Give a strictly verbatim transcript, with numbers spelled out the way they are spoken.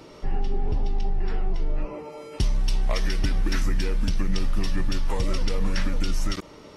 I get the basic, every finna cook a bit, fall it down and bit this shit.